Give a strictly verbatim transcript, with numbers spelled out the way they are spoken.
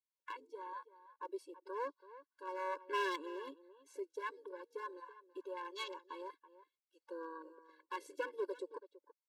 aja. Habis itu kalau nah ini sejam dua jam lah idealnya ya kayak gitu. Nah sejam juga cukup cukup.